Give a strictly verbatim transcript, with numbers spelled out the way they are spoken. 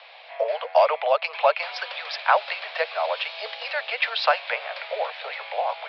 Old auto blogging plugins that use outdated technology and either get your site banned or fill your blog with